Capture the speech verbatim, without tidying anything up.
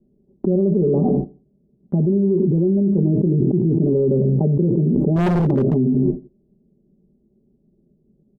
കേരളത്തിലുള്ള പതിനേഴ് government commercial ഇൻസ്റ്റിറ്റ്യൂഷനുകളുടെ അഡ്രസ്സും ഫോൺ നമ്പറും അടക്കം